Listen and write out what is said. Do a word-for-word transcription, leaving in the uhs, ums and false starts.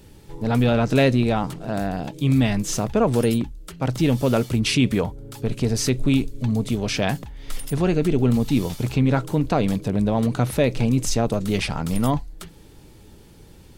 nell'ambito dell'atletica eh, immensa, però vorrei partire un po' dal principio, perché se sei qui un motivo c'è e vorrei capire quel motivo, perché mi raccontavi mentre prendevamo un caffè che hai iniziato a dieci anni, no?